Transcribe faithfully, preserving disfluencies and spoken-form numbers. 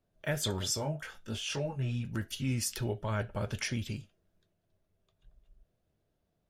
As a result, the Shawnee refused to abide by the treaty.